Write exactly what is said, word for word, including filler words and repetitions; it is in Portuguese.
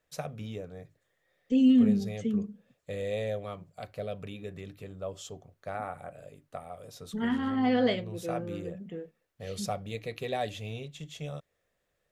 sabia, né? Por Sim, exemplo, sim. é uma, aquela briga dele que ele dá o soco no cara e tal, essas coisas eu Ah, eu não, não lembro, eu sabia, lembro. né? Eu sabia que aquele agente tinha